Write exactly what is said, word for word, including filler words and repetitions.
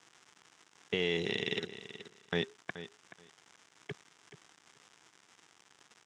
Et oui, oui.